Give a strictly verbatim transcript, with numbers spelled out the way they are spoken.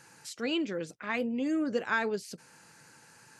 strangers. I knew that I was